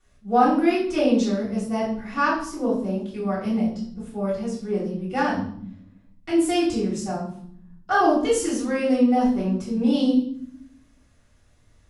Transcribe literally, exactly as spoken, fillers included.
One great danger is that perhaps you will think you are in it before it has really begun, and say to yourself, "Oh, this is really nothing to me."